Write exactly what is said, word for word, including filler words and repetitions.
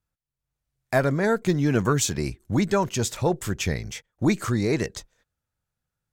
At American University, we don't just hope for change, we create it.